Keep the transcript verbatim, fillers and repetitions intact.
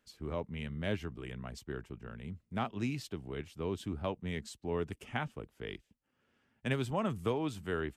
who helped me immeasurably in my spiritual journey, not least of which those who helped me explore the Catholic faith. And it was one of those very